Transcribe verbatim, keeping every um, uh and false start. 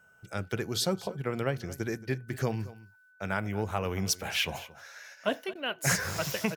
uh, but it was so popular in the ratings that it did become an annual Halloween special. I think that's. I think